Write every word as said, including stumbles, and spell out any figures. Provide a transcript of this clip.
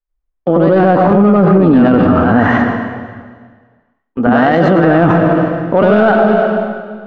俺がこんな風になるとはな。大丈夫だよ。俺は